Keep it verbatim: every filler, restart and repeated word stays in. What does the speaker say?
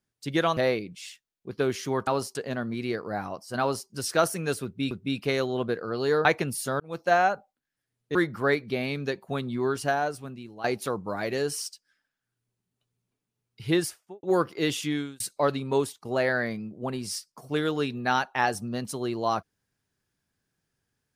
to get on the page with those short to intermediate routes. And I was discussing this with, B- with B K a little bit earlier. My concern with that, every great game that Quinn Ewers has when the lights are brightest, his footwork issues are the most glaring when he's clearly not as mentally locked